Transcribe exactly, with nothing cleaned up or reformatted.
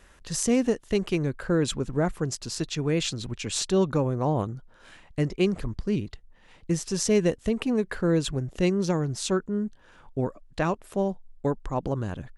To say that thinking occurs with reference to situations which are still going on and incomplete is to say that thinking occurs when things are uncertain or doubtful or problematic.